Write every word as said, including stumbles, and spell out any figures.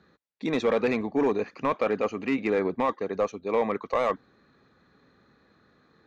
Kinnisvaratehingu kulud ehk notaritasud, riigilõivud, maakleritasud ja loomulikult aja